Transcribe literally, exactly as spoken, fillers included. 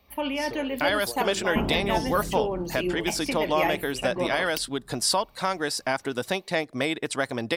I R S Commissioner Daniel Werfel had previously told lawmakers that the I R S would consult Congress after the think tank made its recommendation.